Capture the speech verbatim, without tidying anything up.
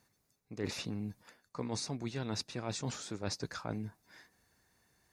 Delphine, comment sans bouillir l'inspiration sous ce vaste crâne ?